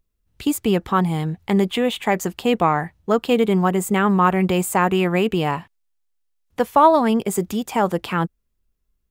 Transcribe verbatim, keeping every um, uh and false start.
Peace be upon him, and the Jewish tribes of Khaybar, located in what is now modern-day Saudi Arabia. The following is a detailed account